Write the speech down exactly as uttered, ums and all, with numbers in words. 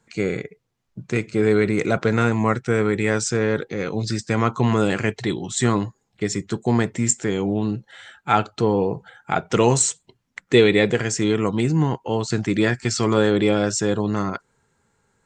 que, de que debería, la pena de muerte debería ser eh, un sistema como de retribución, que si tú cometiste un acto atroz, deberías de recibir lo mismo, o sentirías que solo debería de ser una